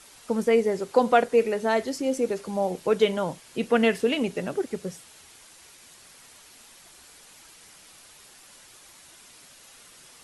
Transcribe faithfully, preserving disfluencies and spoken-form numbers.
¿cómo se dice eso? Compartirles a ellos y decirles como, oye, no, y poner su límite, ¿no? Porque pues,